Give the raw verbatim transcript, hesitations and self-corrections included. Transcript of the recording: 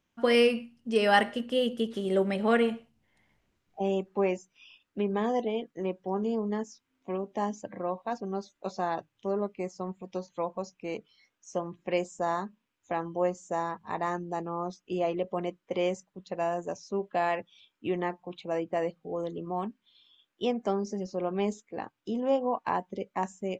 puede llevar que, que, que, que lo mejore. Eh, pues mi madre le pone unas frutas rojas, unos, o sea, todo lo que son frutos rojos que son fresa, frambuesa, arándanos, y ahí le pone tres cucharadas de azúcar y una cucharadita de jugo de limón, y entonces eso lo mezcla. Y luego atre- hace